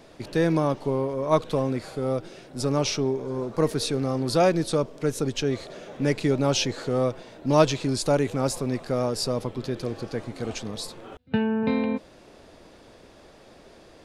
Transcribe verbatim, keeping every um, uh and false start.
Tema aktualnih za našu profesionalnu zajednicu, a predstavit će ih neki od naših mlađih ili starijih nastavnika sa Fakulteta elektrotehnike i računarstva.